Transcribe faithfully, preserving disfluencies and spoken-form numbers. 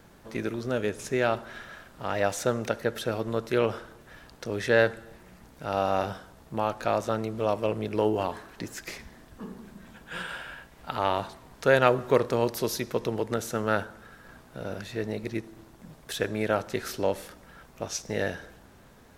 ty různé věci a, a já jsem také přehodnotil to, že a, má kázání byla velmi dlouhá vždycky. A to je na úkor toho, co si potom odneseme, že někdy přemíra těch slov vlastně